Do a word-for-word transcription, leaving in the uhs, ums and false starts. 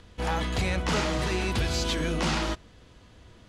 I can't believe it's true.